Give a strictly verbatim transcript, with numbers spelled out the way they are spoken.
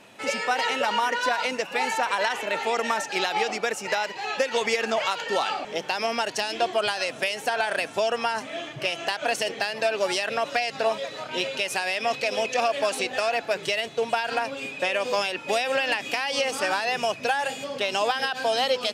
Participar en la marcha en defensa a las reformas y la biodiversidad del gobierno actual. Estamos marchando por la defensa a las reformas que está presentando el gobierno Petro y que sabemos que muchos opositores pues quieren tumbarlas, pero con el pueblo en la calle se va a demostrar que no van a poder y que